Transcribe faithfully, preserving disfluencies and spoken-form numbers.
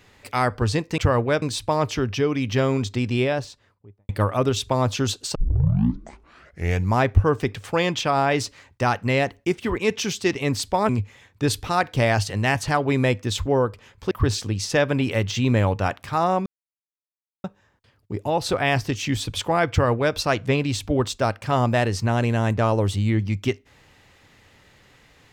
our presenting to our wedding sponsor, Jody Jones D D S. We thank our other sponsors and my perfect franchise dot net. If you're interested in sponsoring this podcast, and that's how we make this work, please chris lee seventy at gmail dot com. We also ask that you subscribe to our website, vandy sports dot com. That is ninety-nine dollars a year. You get